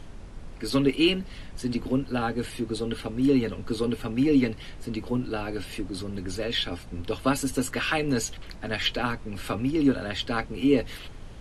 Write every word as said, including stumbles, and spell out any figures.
Gesunde Ehen sind die Grundlage für gesunde Familien und gesunde Familien sind die Grundlage für gesunde Gesellschaften. Doch was ist das Geheimnis einer starken Familie und einer starken Ehe?